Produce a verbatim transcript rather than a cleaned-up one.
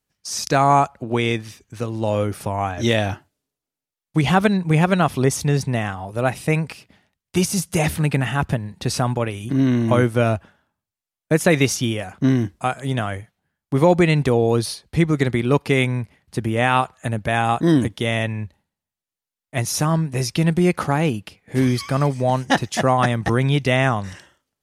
start with the low five. Yeah. We haven't we have enough listeners now that I think this is definitely going to happen to somebody mm. over, let's say this year. Mm. Uh, you know, we've all been indoors. People are going to be looking to be out and about mm. again. And some, there's going to be a Craig who's going to want to try and bring you down.